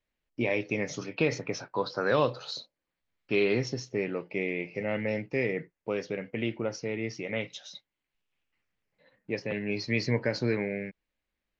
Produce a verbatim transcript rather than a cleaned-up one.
y ahí tienen su riqueza, que es a costa de otros, que es este, lo que generalmente puedes ver en películas, series y en hechos. Y hasta en el mismísimo caso de un